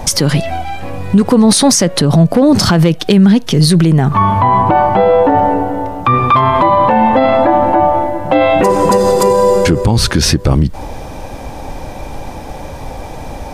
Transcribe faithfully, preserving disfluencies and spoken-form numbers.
Story. Nous commençons cette rencontre avec Aymeric Zoublenin. Je pense que c'est parmi